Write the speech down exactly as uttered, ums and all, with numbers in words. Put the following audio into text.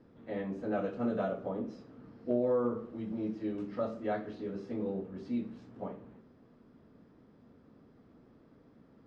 and send out a ton of data points, or we'd need to trust the accuracy of a single received point.